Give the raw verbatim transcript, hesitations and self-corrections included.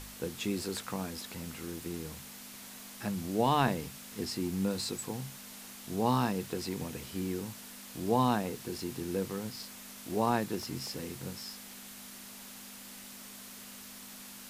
that Jesus Christ came to reveal. And why is he merciful? Why does he want to heal? Why does he deliver us? Why does he save us?